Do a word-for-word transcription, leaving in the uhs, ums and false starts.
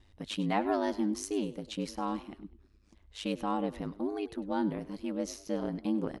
but she never let him see that she saw him. She thought of him only to wonder that he was still in England.